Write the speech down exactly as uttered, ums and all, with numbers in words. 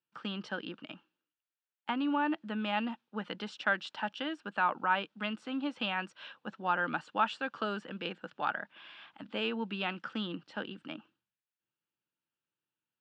clean till evening. Anyone the man with a discharge touches without ri- rinsing his hands with water must wash their clothes and bathe with water, and they will be unclean till evening.